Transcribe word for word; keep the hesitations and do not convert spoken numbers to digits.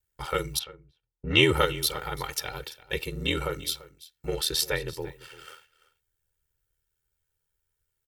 homes. New homes, I, I might add, making new homes more sustainable.